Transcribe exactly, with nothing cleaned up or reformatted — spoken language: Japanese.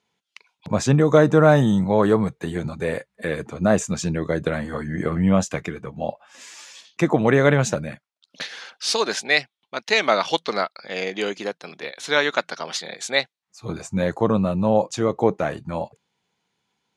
まあ、診療ガイドラインを読むっていうので、えっと、ナイスの診療ガイドラインを読みましたけれども、結構盛り上がりましたね。そうですね。まあ、テーマがホットな、えー、領域だったので、それは良かったかもしれないですね。そうですね。コロナの中和抗体の